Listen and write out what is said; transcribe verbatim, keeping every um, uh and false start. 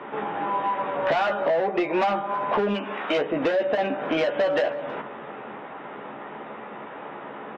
kaas oo u dhigma kun iyo siddeetan iyo saddex